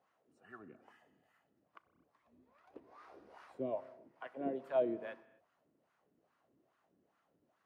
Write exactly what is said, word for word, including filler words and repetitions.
So here we go. So I can already tell you that